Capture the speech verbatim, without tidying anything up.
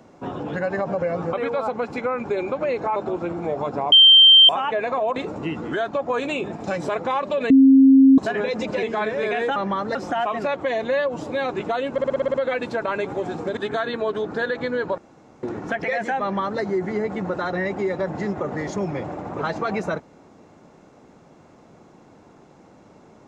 अपना बयान अभी तो स्पष्टीकरण दे दो, मैं एक आध दो से भी मौका चाह बात कहने का और जी वे तो कोई नहीं, सरकार तो नहीं मामला। सबसे पहले उसने अधिकारियों पे गाड़ी चढ़ाने की कोशिश करी, अधिकारी मौजूद थे लेकिन वे सर मामला ये भी है कि बता रहे हैं कि अगर जिन प्रदेशों में भाजपा की सरकार